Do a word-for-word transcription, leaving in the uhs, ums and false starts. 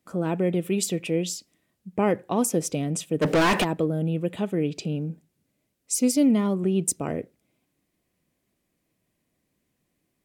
collaborative researchers, BART also stands for the Black Abalone Recovery Team. Susan now leads BART.